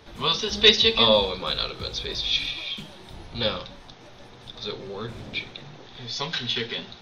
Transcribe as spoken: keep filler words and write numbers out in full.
Was it Space Chicken? Oh, it might not have been Space Chicken. No. Was it Ward Chicken? It was something chicken.